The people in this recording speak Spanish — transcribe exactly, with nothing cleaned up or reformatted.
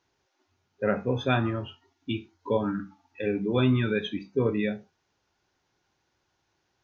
Tras dos años y con el dueño de su historia,